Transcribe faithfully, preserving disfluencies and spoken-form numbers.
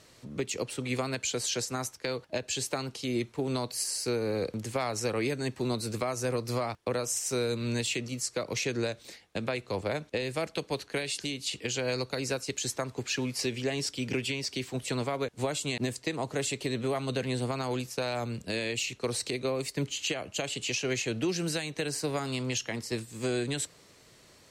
być obsługiwane przez szesnastkę przystanki Północ dwa zero jeden, Północ dwa zero dwa oraz Siedlicka osiedle bajkowe. Warto podkreślić, że lokalizacje przystanków przy ulicy Wileńskiej i Grodzieńskiej funkcjonowały właśnie w tym okresie, kiedy była modernizowana ulica Sikorskiego i w tym czasie cieszyły się dużym zainteresowaniem. Mieszkańcy wnioskowali